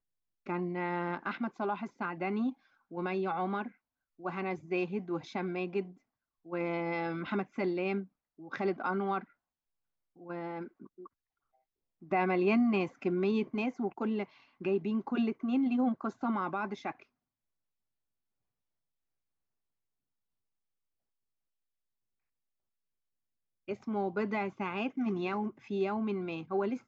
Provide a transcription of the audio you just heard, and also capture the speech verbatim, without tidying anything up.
كان آه، احمد صلاح السعدني، ومي عمر، وهنا الزاهد، وهشام ماجد، ومحمد سلام، وخالد انور. وده مليان ناس، كمية ناس، وكل جايبين كل اتنين ليهم قصة مع بعض شكل. اسمه بضع ساعات من يوم، في يوم ما، هو لسه